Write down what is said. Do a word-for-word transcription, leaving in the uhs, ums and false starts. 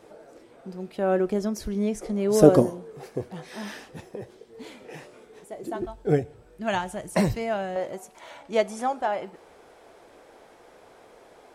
Donc, euh, à l'occasion de souligner que Screenéo... Cinq euh, ans. Cinq ans. Oui. Voilà, ça, ça fait... Euh, il y a dix ans... Par...